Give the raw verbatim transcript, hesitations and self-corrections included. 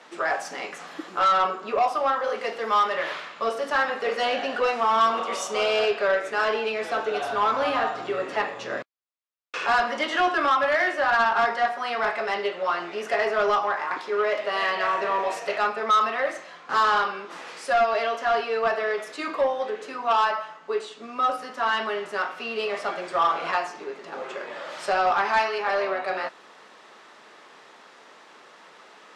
rat snakes. Um, you also want a really good thermometer. Most of the time, if there's anything going wrong with your snake or it's not eating or something, it's normally has to do with temperature. Um, the digital thermometers uh, are definitely a recommended one. These guys are a lot more accurate than uh, the normal stick-on thermometers. Um, so it'll tell you whether it's too cold or too hot, which most of the time when it's not feeding or something's wrong, it has to do with the temperature. So I highly, highly recommend